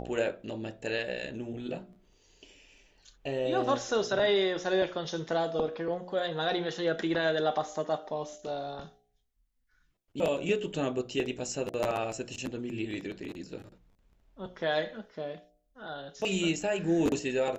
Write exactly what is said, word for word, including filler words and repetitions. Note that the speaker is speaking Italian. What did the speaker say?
oppure non mettere nulla. Io forse userei, userei del concentrato, perché comunque magari invece di aprire della passata apposta. Io, io tutta una bottiglia di passata da settecento millilitri utilizzo. Ok, ok. Ah, Poi sai gusti, guarda,